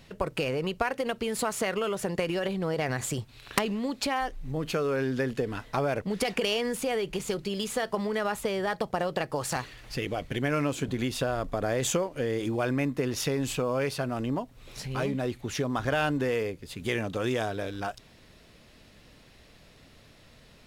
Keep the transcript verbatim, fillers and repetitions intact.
¿Por qué? De mi parte no pienso hacerlo, los anteriores no eran así. Hay mucha... Mucho del, del tema. A ver. Mucha creencia de que se utiliza como una base de datos para otra cosa. Sí, bueno, primero no se utiliza para eso. Eh, igualmente el censo es anónimo. Sí. Hay una discusión más grande, que si quieren otro día la... la